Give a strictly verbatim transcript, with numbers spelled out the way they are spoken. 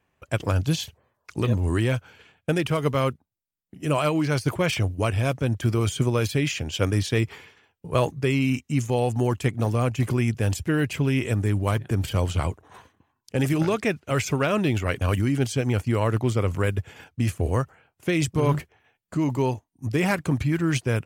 Atlantis, Lemuria, yep. and they talk about, you know, I always ask the question, what happened to those civilizations? And they say, well, they evolved more technologically than spiritually, and they wiped themselves out. And if you look at our surroundings right now, you even sent me a few articles that I've read before. Facebook, mm-hmm. Google, they had computers that